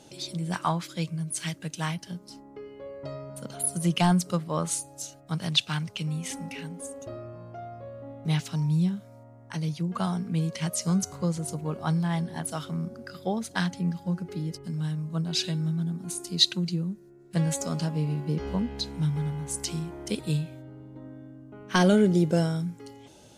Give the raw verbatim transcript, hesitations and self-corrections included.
dich in dieser aufregenden Zeit begleitet, sodass du sie ganz bewusst und entspannt genießen kannst. Mehr von mir, alle Yoga- und Meditationskurse sowohl online als auch im großartigen Ruhrgebiet in meinem wunderschönen Mama Namaste Studio findest du unter w w w punkt mama namaste punkt d e. Hallo du Liebe,